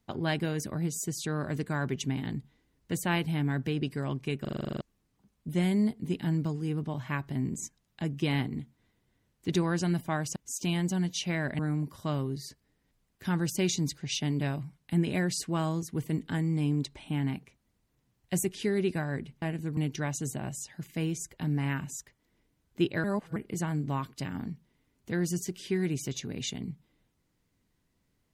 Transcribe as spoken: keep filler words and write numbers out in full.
Legos or his sister or the garbage man. Beside him, our baby girl giggles. Then the unbelievable happens again. The doors on the far side stands on a chair and room close. Conversations crescendo, and the air swells with an unnamed panic. A security guard out of the room addresses us, her face a mask. The airport is on lockdown. There is a security situation.